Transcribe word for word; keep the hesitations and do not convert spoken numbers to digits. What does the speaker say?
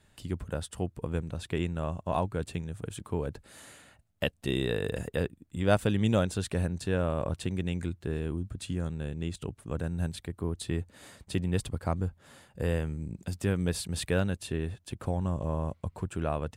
kigger på deres trup, og hvem der skal ind og, og afgøre tingene for F C K, at, at det, ja, i hvert fald i mine øjne, så skal han til at, at tænke en enkelt uh, ude på tieren uh, Næstrup, hvordan han skal gå til, til de næste par kampe. Um, altså det med, med skaderne til, til Corner og, og Kutulava, det,